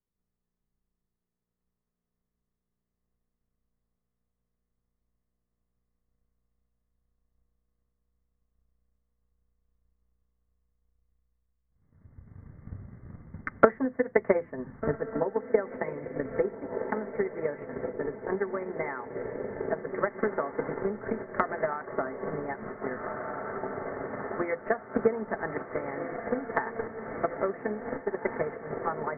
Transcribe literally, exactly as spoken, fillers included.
Ocean acidification is a global-scale change in the basic chemistry of the ocean that is underway now as a direct result of the increased carbon dioxide in the atmosphere. We are just beginning to understand the impact of ocean acidification on life.